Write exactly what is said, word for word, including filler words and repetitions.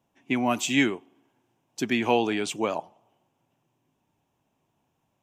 He wants you to be holy as well.